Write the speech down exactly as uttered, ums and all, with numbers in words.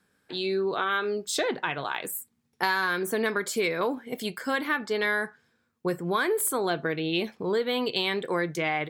you um, should idolize. Um, so number two, if you could have dinner with one celebrity, living and or dead,